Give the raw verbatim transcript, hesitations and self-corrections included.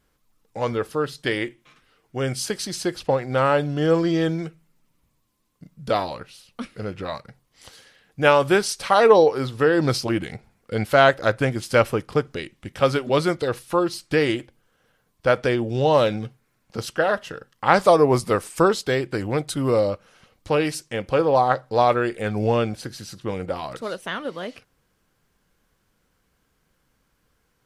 on their first date wins sixty-six point nine million dollars in a drawing. Now, this title is very misleading. In fact, I think it's definitely clickbait because it wasn't their first date that they won the scratcher. I thought it was their first date. They went to a place and played the lot- lottery and won sixty-six million dollars. That's what it sounded like.